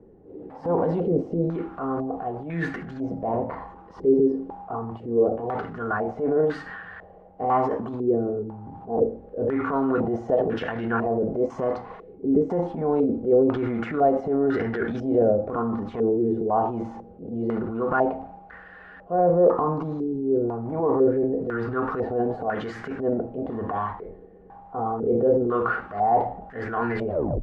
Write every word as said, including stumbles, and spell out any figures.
So as you can see, um, I used these back spaces um, to uh, add the lightsabers. As the um, well, a big problem with this set, which I did not have with this set. In this set, you only they only give you two lightsabers, and they're easy to put on the channel wheels while he's using the wheel bike. However, on the uh, newer version, there is no place for them, so I just stick them into the back. Um, it doesn't look bad as long as you